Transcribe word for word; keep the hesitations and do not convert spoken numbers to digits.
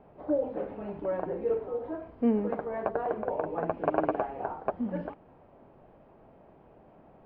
Porter, twenty-four hours a day. You're a porter, mm. twenty-four hours a day. What a waste of money they are. Mm. Just